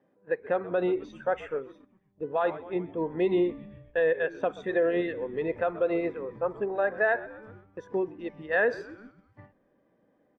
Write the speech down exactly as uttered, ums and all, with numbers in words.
the company structures divided into many uh, uh, subsidiaries or many companies or something like that. It's called E P S.